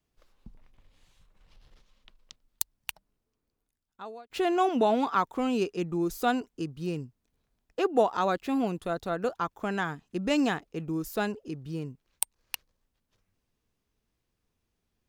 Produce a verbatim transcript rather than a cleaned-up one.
Awɔtwe no mbɔho akron yɛ aduɔson ebien. Ebɔ awɔtwe ho ntoatoado akron a, ebenya aduɔson ebien.